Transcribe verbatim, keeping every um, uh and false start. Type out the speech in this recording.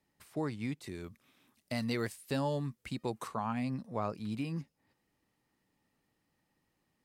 for YouTube, and they would film people crying while eating.